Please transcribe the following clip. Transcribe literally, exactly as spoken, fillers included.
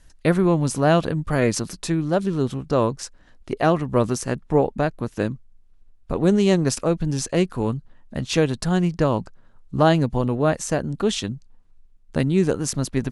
Everyone was loud in praise of the two lovely little dogs the elder brothers had brought back with them. But when the youngest opened his acorn and showed a tiny dog lying upon a white satin cushion, they knew that this must be the